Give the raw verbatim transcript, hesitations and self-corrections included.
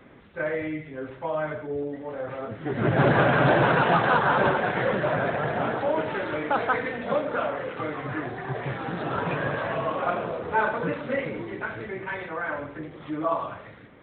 stage, you know, fireball, whatever. Unfortunately, it didn't come that way. Um, now, what this means, it's actually been hanging around since July.